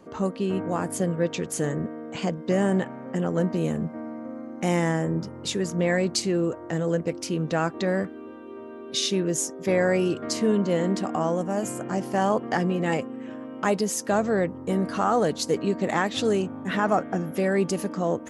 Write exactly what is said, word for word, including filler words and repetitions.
Pokey Watson Richardson had been an Olympian, and she was married to an Olympic team doctor. She was very tuned in to all of us, I felt. I mean, I I discovered in college that you could actually have a, a very difficult